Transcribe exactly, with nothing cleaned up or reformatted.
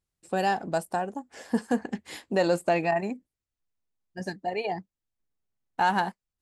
fuera bastarda de los Targaryen, ¿lo aceptaría? Ajá.